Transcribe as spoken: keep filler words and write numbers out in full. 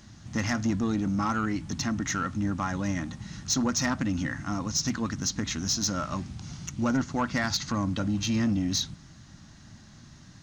that have the ability to moderate the temperature of nearby land. So what's happening here? Uh, let's take a look at this picture. This is a, a weather forecast from W G N News.